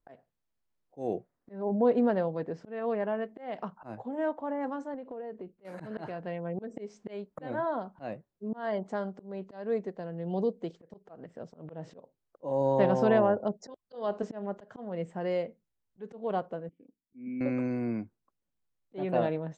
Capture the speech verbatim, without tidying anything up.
はい。ほう。で覚え、今でも覚えてる。それをやられて、あ、はい。これをこれ、まさにこれって言って、もうその時は当たり前に無視していったうん。ら、はい。前ちゃんと向いて歩いてたのに戻ってきて取ったんですよ、そのブラシを。だからそれは、おー。あちょうど私はまたカモにされるところだったんですよ。っうーん。ていうのがあなんか、りました。